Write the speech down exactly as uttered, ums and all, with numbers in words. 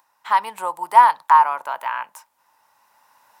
همین ربودن قرار دادند.